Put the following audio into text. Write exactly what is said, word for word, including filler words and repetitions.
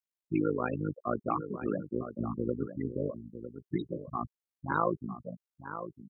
Clear liners are doctored and delivered to thousands of thousands of thousands